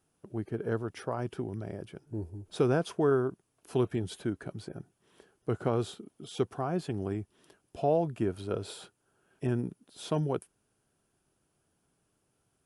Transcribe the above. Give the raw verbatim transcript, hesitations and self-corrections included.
we could ever try to imagine. Mm-hmm. So that's where Philippians two comes in, because surprisingly, Paul gives us in somewhat